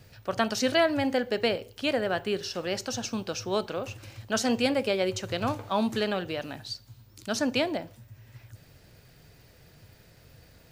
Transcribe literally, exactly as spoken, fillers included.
Por tanto, si realmente el P P quiere debatir sobre estos asuntos u otros, no se entiende que haya dicho que no a un pleno el viernes. No se entiende.